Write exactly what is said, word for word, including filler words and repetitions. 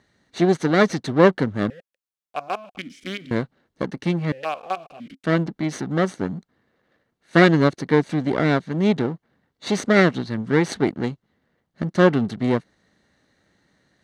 She was delighted to welcome him, and he her that the king had found a piece of muslin fine enough to go through the eye of a needle. She smiled at him very sweetly, and told him to be a